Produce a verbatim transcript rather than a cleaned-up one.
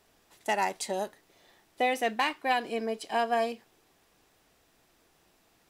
that I took, there's a background image of a